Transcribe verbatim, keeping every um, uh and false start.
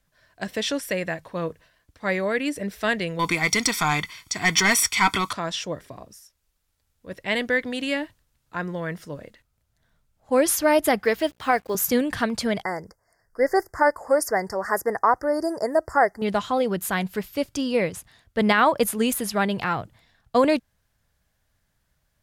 Officials say that, quote, priorities and funding will be identified to address capital cost shortfalls. With Annenberg Media, I'm Lauren Floyd. Horse rides at Griffith Park will soon come to an end. Griffith Park Horse Rental has been operating in the park near the Hollywood sign for fifty years, but now its lease is running out. Owner